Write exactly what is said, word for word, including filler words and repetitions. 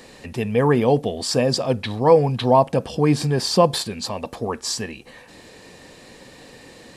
In Mariupol says a drone dropped a poisonous substance on the port city.